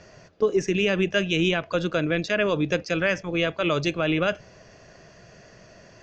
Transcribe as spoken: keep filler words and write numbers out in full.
तो इसलिए अभी तक यही आपका जो कन्वेंशन है वो अभी तक चल रहा है, इसमें कोई आपका लॉजिक वाली बात